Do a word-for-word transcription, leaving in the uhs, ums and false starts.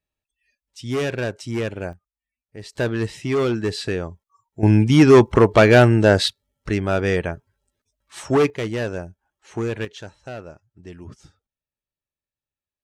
Tierra, tierra, estableció el deseo, hundido propagandas primavera, fue callada, fue rechazada de luz.